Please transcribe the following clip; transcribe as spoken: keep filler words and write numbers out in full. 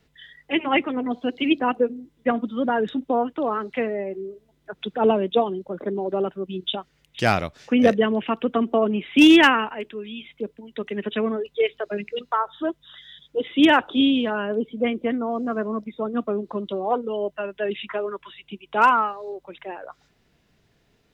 e noi con la nostra attività abbiamo potuto dare supporto anche a tutta la regione, in qualche modo, alla provincia. Chiaro. Quindi eh. abbiamo fatto tamponi sia ai turisti appunto che ne facevano richiesta per il Green Pass, e sia a chi, eh, residenti e non, avevano bisogno per un controllo, per verificare una positività o quel che era.